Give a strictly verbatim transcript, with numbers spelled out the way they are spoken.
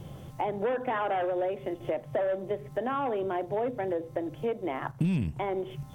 and work out our relationship. So in this finale, my boyfriend has been kidnapped, mm. and